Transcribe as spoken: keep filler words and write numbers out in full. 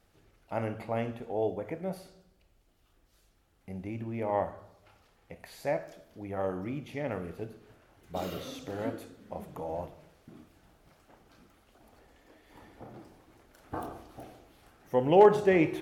and inclined to all wickedness? Indeed we are, except we are regenerated by the Spirit of God. From Lord's Day